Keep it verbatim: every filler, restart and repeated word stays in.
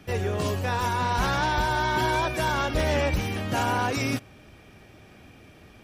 よかったね